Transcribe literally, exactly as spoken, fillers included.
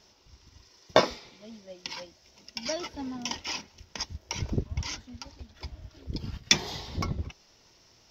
Vem, vem, vem. Vem, sama.